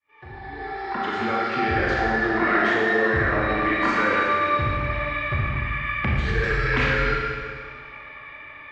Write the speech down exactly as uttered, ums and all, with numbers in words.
Just another kid that's going through life, still working on the beats that